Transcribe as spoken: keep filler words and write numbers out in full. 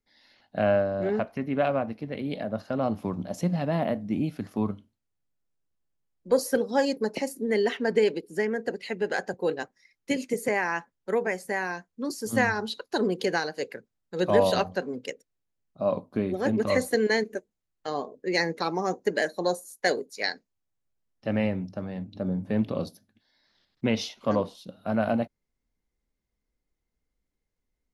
أه مم. هبتدي بقى بعد كده ايه ادخلها الفرن، اسيبها بقى قد ايه في الفرن؟ بص لغاية ما تحس ان اللحمة دابت زي ما انت بتحب بقى تاكلها. تلت ساعة، ربع ساعة، نص ساعة، امم. مش اكتر من كده على فكرة. ما بتغيبش اه. اكتر من كده. اه اوكي لغاية ما فهمت تحس قصدك. ان انت اه يعني طعمها تبقى خلاص استوت يعني. تمام تمام تمام فهمت قصدك. ماشي اه. خلاص، انا انا